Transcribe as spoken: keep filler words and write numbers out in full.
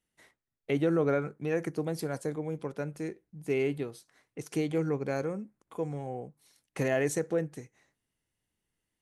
Ellos lograron, mira que tú mencionaste algo muy importante de ellos, es que ellos lograron como crear ese puente.